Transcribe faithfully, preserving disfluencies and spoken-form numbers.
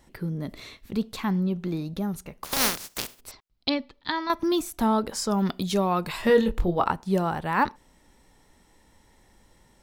kunden. För det kan ju bli ganska konstigt. Ett annat misstag som jag höll på att göra